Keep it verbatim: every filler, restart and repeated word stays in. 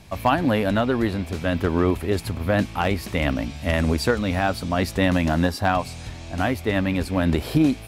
Finally, another reason to vent a roof is to prevent ice damming, and we certainly have some ice damming on this house. And ice damming is when the heat